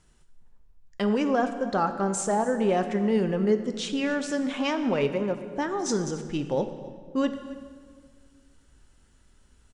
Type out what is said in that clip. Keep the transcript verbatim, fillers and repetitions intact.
And we left the dock on Saturday afternoon amid the cheers and hand-waving of thousands of people who had